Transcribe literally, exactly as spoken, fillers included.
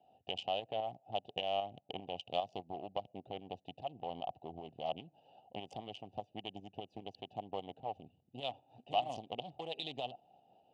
Der Schalker hat er in der Straße beobachten können, dass die Tannenbäume abgeholt werden. Und jetzt haben wir schon fast wieder die Situation, dass wir Tannenbäume kaufen. Ja, genau. Wahnsinn, oder? Oder illegal